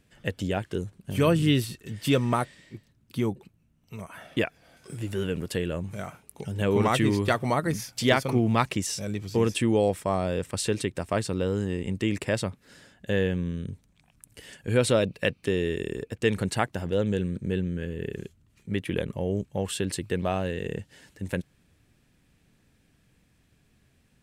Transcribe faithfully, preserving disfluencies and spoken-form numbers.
at de jagtede. Georges Giacomakis. Ja, vi ved, hvem du taler om. Ja. Han er otteogtyve Giacomakis. Giacomakis. Ja, otteogtyve år fra, fra Celtic, der faktisk har lavet en del kasser. Øhm, jeg hører så, at, at, at den kontakt, der har været mellem, mellem Midtjylland og, og Celtic, den var, den fandt